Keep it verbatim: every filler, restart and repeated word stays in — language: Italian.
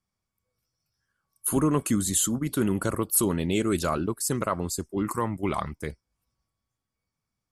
Furono chiusi subito in un carrozzone nero e giallo che sembrava un sepolcro ambulante.